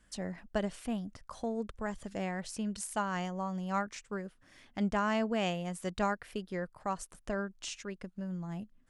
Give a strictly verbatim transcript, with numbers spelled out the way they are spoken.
but a faint, cold breath of air seemed to sigh along the arched roof and die away as the dark figure crossed the third streak of moonlight.